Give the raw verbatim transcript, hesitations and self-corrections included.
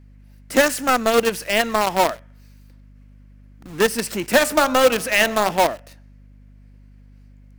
Test my motives and my heart. This is key. Test my motives and my heart.